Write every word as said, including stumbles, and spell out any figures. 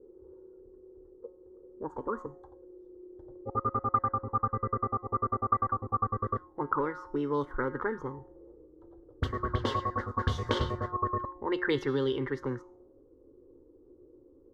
Let's take a listen. Of course, we will throw the drums in. And it creates a really interesting